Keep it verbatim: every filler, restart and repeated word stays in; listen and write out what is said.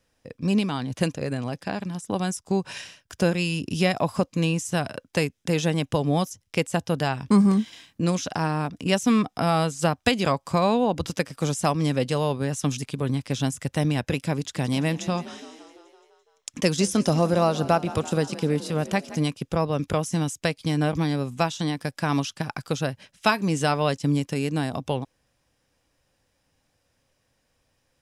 minimálne tento jeden lekár na Slovensku, ktorý je ochotný sa tej, tej žene pomôcť, keď sa to dá. Uh-huh. Nuž a ja som uh, za päť rokov, lebo to tak akože sa o mne vedelo, lebo ja som vždy, keď boli nejaké ženské témy a prikavička, neviem čo, tak vždy som to hovorila, že babi, počúvajte, keď budete mať takýto nejaký problém, prosím vás pekne, normálne vaša nejaká kamoška, akože fakt mi zavolajte, mne to jedno je o pol.